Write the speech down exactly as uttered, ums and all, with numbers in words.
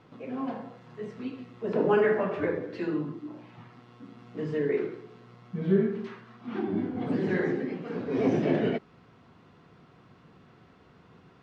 Came home this week. It was a wonderful trip to Missouri. Missouri? Missouri.